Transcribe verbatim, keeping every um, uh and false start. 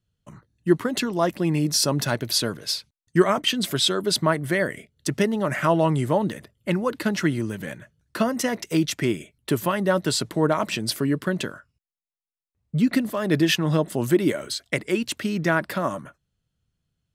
Your printer likely needs some type of service. Your options for service might vary, depending on how long you've owned it and what country you live in. Contact H P to find out the support options for your printer. You can find additional helpful videos at H P dot com.